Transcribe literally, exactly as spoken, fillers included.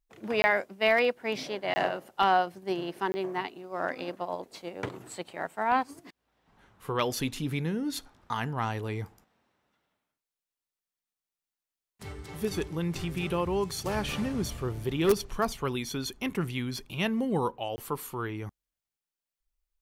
we are very appreciative of the funding that you were able to secure for us. For L C T V News, I'm Riley. Visit lin t v dot org slash news for videos, press releases, interviews, and more, all for free.